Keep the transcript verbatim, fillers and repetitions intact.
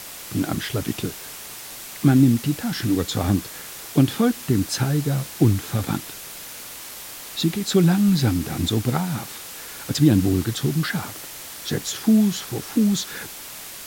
Minuten am Schlawittel. Man nimmt die Taschenuhr zur Hand und folgt dem Zeiger unverwandt. Sie geht so langsam dann, so brav, als wie ein wohlgezogen Schaf, setzt Fuß vor Fuß,